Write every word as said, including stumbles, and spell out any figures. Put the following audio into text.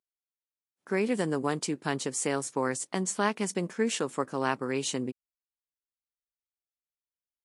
Greater than the one two punch of Salesforce and Slack has been crucial for collaboration.